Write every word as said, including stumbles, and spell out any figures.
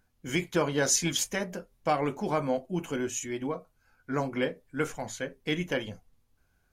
Victoria Silvstedt parle couramment outre le suédois, l'anglais, le français et l'italien.